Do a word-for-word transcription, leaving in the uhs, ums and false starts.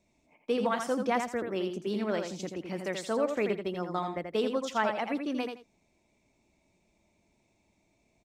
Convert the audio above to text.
They want so desperately to be in a relationship because they're so afraid of being alone that they will try everything they